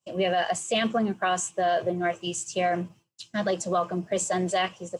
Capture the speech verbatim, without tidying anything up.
We have a, a sampling across the, the Northeast here. I'd like to welcome Chris Senzak. He's the